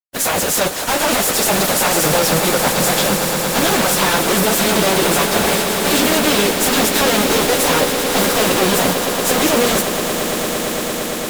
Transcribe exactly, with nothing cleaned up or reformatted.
sizes. So I probably have six or seven different sizes of those from the paper crafting section. Another must-have is this handy-dandy X-Acto knife, because you're going to be sometimes cutting little bits out of the clay that you're using. So these are really